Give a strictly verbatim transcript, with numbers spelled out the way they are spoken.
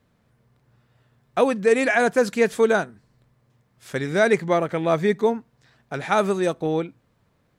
أو الدليل على تزكية فلان. فلذلك بارك الله فيكم الحافظ يقول: